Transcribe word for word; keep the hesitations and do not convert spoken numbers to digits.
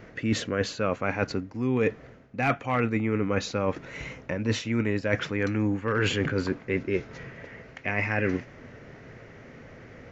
piece myself. I had to glue it, that part of the unit myself, and this unit is actually a new version because it, it, it I had it